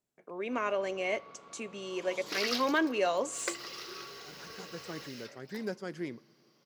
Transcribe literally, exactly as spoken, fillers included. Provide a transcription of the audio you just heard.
remodeling it to be like a tiny home on wheels. Oh my God, that's my dream. That's my dream. That's my dream.